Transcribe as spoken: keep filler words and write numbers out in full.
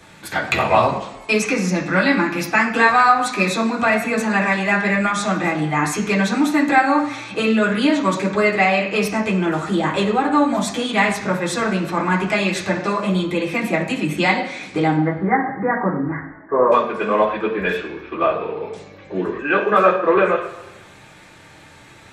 ¿Están clavados? Es que ese es el problema, que están clavados, que son muy parecidos a la realidad, pero no son realidad. Así que nos hemos centrado en los riesgos que puede traer esta tecnología. Eduardo Mosqueira es profesor de informática y experto en inteligencia artificial de la Universidad de A Coruña. Todo avance tecnológico tiene su, su lado oscuro. Uno de los problemas